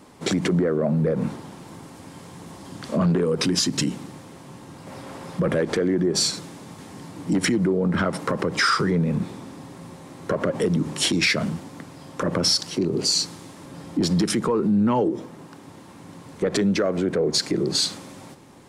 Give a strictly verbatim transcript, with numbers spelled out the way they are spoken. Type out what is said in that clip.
to be around them on the earthly city. But I tell you this, if you don't have proper training, proper education, proper skills, it's difficult now getting jobs without skills.